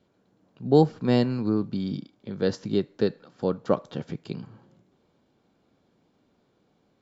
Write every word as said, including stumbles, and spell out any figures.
both men will be investigated for drug trafficking